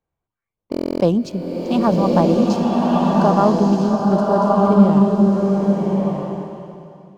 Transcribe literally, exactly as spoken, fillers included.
De repente, sem razão aparente, o cavalo do menino começou a desacelerar.